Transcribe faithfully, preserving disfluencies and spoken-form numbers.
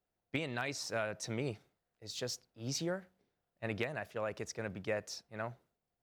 being nice uh, to me is just easier. And again, I feel like it's going to beget, you know,